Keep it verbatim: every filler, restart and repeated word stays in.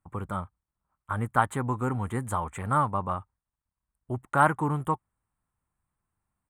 वापरतां आनी ताचे बगर म्हजें जावचें ना, बाबा. उपकार करून तो